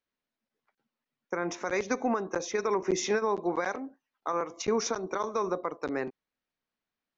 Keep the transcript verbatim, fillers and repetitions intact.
Transfereix documentació de l'Oficina del Govern a l'Arxiu Central del Departament.